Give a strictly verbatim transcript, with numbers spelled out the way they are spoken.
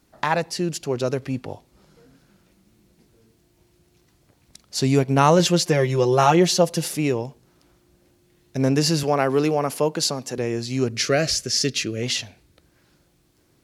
attitudes towards other people. So you acknowledge what's there. You allow yourself to feel. And then this is one I really want to focus on today, is you address the situation.